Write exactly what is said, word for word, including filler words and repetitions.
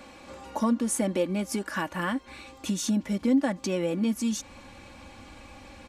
kondu sembe nezu kata tishin pedunda dewe nezu